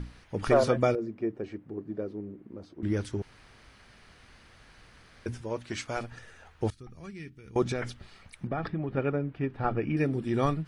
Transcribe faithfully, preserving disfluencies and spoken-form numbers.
خب خیلی سال بعد از اینکه تشریف بردید از اون مسئولیت و اتفاقات کشور افتاد، آقای حجت برخی معتقدند که تغییر مدیران